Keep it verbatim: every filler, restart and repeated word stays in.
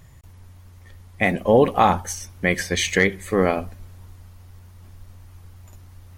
An old ox makes a straight furrow.